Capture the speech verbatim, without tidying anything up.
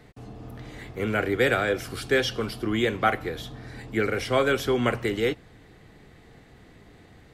En la ribera els fusters construïen barques i el ressò del seu martellej